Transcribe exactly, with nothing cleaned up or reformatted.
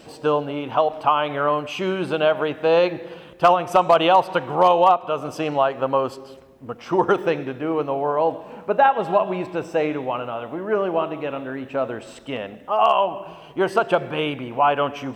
Still need help tying your own shoes and everything. Telling somebody else to grow up doesn't seem like the most mature thing to do in the world. But that was what we used to say to one another. We really wanted to get under each other's skin. Oh, you're such a baby. Why don't you